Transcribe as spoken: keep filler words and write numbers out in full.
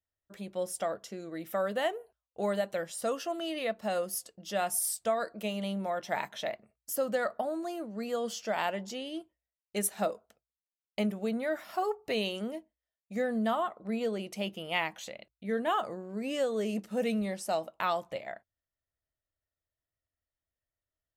people start to refer them or that their social media posts just start gaining more traction. So their only real strategy is hope. And when you're hoping, you're not really taking action. You're not really putting yourself out there.